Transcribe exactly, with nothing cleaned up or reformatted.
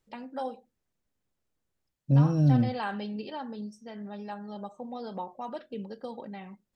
tăng đôi. Đó cho Ừm. nên là mình nghĩ là mình dần mình là người mà không bao giờ bỏ qua bất kỳ một cái cơ hội nào.